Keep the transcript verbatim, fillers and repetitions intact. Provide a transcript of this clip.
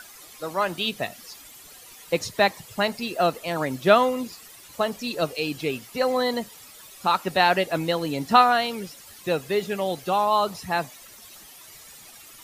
the run defense. Expect plenty of Aaron Jones, plenty of A J Dillon. Talked about it a million times. Divisional dogs have